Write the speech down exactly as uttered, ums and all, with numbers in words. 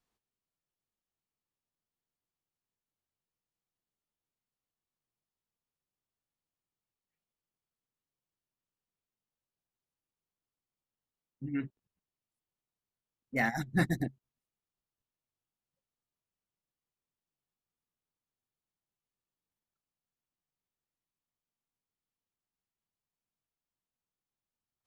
Ujú. Ya.